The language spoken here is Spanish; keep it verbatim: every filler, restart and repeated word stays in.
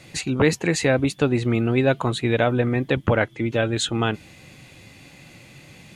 La fauna silvestre se ha visto disminuida considerablemente por actividades humanas.